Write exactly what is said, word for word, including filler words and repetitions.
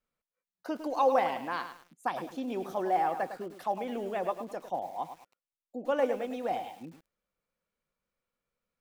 คือกูเอาแหวนอะใส่ที่นิ้วเขาแล้วแต่คือเขาไม่รู้ไงว่ากูจะขอกูก็เลยยังไม่มีแหวน